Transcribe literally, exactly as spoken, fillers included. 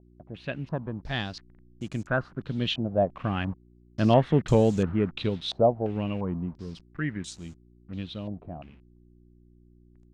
After sentence had been passed, he confessed the commission of that crime and also told that he had killed several runaway Negroes previously in his own county.